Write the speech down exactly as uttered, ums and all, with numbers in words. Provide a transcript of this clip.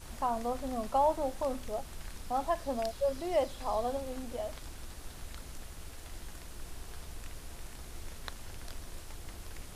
放都是那种高度混合，然后它可能就略调了那么一点。